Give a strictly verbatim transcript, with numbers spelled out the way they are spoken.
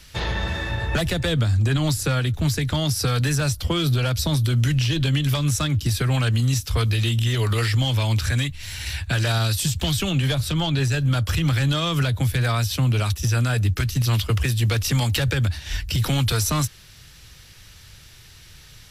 La CAPEB dénonce les conséquences désastreuses de l'absence de budget deux mille vingt-cinq qui, selon la ministre déléguée au logement, va entraîner la suspension du versement des aides MaPrimeRénov'. La Confédération de l'artisanat et des petites entreprises du bâtiment CAPEB qui compte cinq